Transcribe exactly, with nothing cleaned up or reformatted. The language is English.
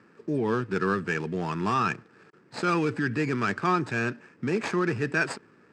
or that are available online. So if you're digging my content, make sure to hit that